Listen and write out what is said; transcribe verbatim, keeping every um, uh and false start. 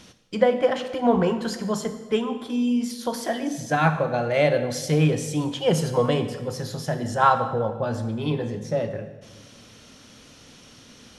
E daí tem, acho que tem momentos que você tem que socializar com a galera, não sei, assim. Tinha esses momentos que você socializava com, com as meninas, etcétera.